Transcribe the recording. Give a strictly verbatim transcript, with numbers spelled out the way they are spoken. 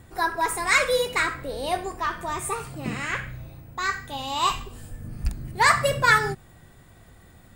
Buka puasa lagi, tapi buka puasanya pakai roti panggang.